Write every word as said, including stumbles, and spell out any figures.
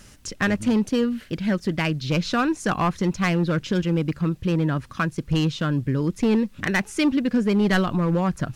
and attentive. It helps with digestion. So oftentimes our children may be complaining of constipation, bloating, and that's simply because they need a lot more water.